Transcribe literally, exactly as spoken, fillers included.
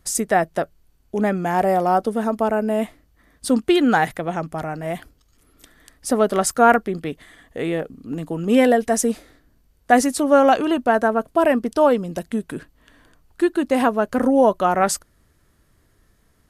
sitä, että unen määrä ja laatu vähän paranee. Sun pinna ehkä vähän paranee. Sä voit olla skarpimpi niin kuin mieleltäsi. Tai sitten sulla voi olla ylipäätään vaikka parempi toimintakyky. Kyky tehdä vaikka ruokaa rask...